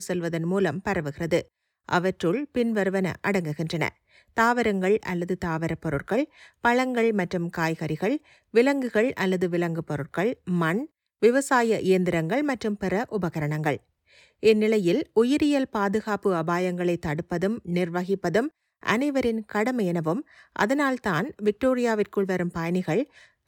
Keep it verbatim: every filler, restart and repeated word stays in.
செல்வதன் மூலம் பரவுகிறது. அவற்றுள் பின்வருவன அடங்குகின்றன: தாவரங்கள் அல்லது தாவரப் பொருட்கள், பழங்கள் மற்றும் காய்கறிகள், விலங்குகள் அல்லது விலங்கு பொருட்கள், மண், விவசாய இயந்திரங்கள் மற்றும் பிற உபகரணங்கள். இந்நிலையில் உயிரியல் பாதுகாப்பு அபாயங்களை தடுப்பதும் நிர்வகிப்பதும் அனைவரின் கடமை எனவும், அதனால்தான் விக்டோரியாவிற்குள் வரும் பயணிகள்